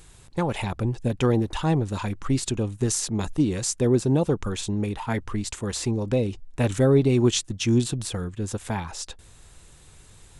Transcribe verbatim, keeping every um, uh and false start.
Now it happened that during the time of the high priesthood of this Matthias, there was another person made high priest for a single day, that very day which the Jews observed as a fast.